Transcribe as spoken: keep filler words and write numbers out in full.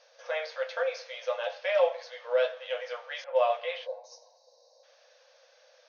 claims for attorney's fees on that fail because we've read, you know, these are reasonable allegations.